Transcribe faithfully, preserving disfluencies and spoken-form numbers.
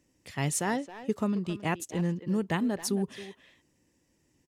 Kreissaal, hier kommen die ÄrztInnen nur dann dazu,